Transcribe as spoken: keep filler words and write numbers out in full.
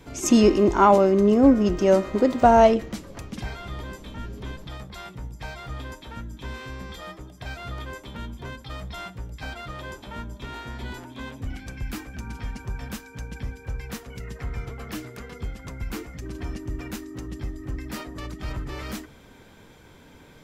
See you in our new video. Goodbye.